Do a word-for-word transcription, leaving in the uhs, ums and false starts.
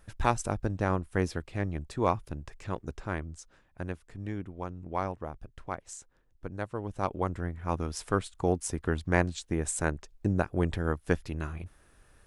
I've passed up and down Fraser Canyon too often to count the times, and have canoed one wild rapid twice, but never without wondering how those first gold seekers managed the ascent in that winter of fifty-nine.